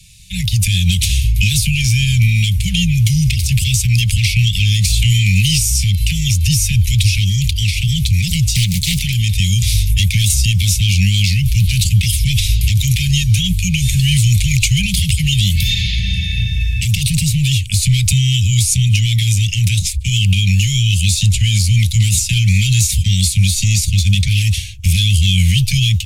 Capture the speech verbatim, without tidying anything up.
L'Aquitaine. La Cerise, Pauline Doux participera samedi prochain à l'élection Nice quinze dix-sept Poitou-Charentes en Charente-Maritime. Quant à la météo, éclaircies et passages nuageux, peut-être parfois accompagnés d'un peu de pluie, vont ponctuer notre après-midi. Important incendie ce matin au sein du magasin Intersport de Niort, situé zone commerciale Manès France. Le sinistre s'est déclaré vers huit heures quinze.